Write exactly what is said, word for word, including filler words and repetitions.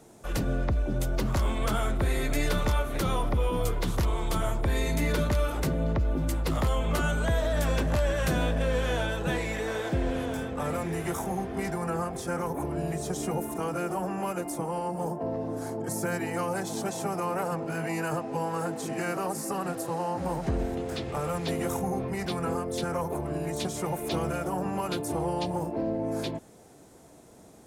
خوب میدونم چرا کلی چش افتاده دنبال تو، یه سری ها عشقشو دارم ببینم با من چیه داستان تو. الان دیگه خوب میدونم چرا کلی چش افتاده دنبال تو.